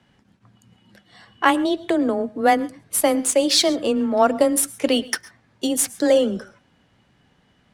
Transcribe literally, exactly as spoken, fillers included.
I need to know when Sensation in Morgan's Creek is playing.